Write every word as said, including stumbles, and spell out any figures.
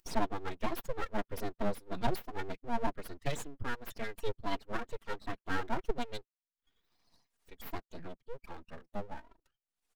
So when my guests do not represent those in the host, then I make no representation, promise, guarantee, pledge, warranty, contract, bond, or commitment except to help you conquer the world.